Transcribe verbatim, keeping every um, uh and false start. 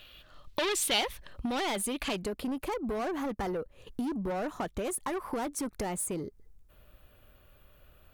অ' chef, মই আজিৰ খাদ্যখিনি খাই বৰ ভাল পালোঁ। ই বৰ সতেজ আৰু সোৱাদযুক্ত আছিল।